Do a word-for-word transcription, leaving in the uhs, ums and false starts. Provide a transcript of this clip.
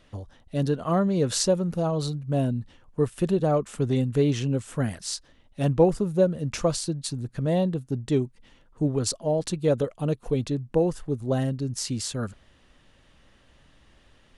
and an army of seven thousand men were fitted out for the invasion of France, and both of them entrusted to the command of the Duke, who was altogether unacquainted both with land and sea service.